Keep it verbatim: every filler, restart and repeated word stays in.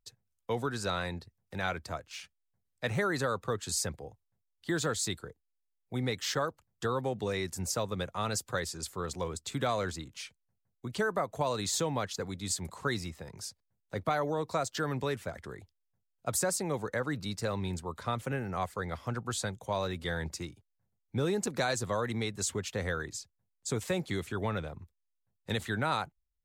over-designed, and out of touch. At Harry's, our approach is simple. Here's our secret. We make sharp, durable blades and sell them at honest prices for as low as two dollars each. We care about quality so much that we do some crazy things, like buy a world-class German blade factory. Obsessing over every detail means we're confident in offering a one hundred percent quality guarantee. Millions of guys have already made the switch to Harry's, so thank you if you're one of them. And if you're not,